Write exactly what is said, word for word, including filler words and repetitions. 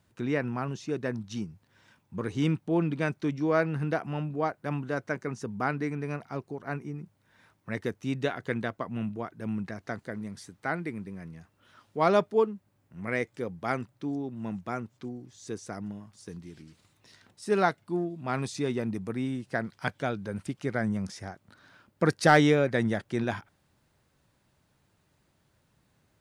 sekalian manusia dan jin, berhimpun dengan tujuan hendak membuat dan mendatangkan sebanding dengan Al-Quran ini, mereka tidak akan dapat membuat dan mendatangkan yang setanding dengannya, walaupun mereka bantu membantu sesama sendiri. Selaku manusia yang diberikan akal dan fikiran yang sihat, percaya dan yakinlah